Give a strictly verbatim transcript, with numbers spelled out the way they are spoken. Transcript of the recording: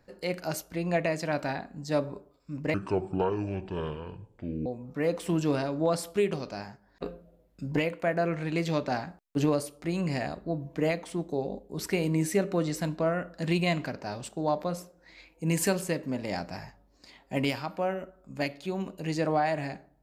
एक spring attach रहता है, जब ब्रेक अप्लाई होता है तो ब्रेक शू जो है वो स्प्रिट होता है, ब्रेक पेडल रिलीज होता है, जो स्प्रिंग है वो ब्रेक शू को उसके इनिशियल पोजीशन पर रिगेन करता है, उसको वापस इनिशियल शेप में ले आता है। एंड यहाँ पर वैक्यूम रिजर्वायर है,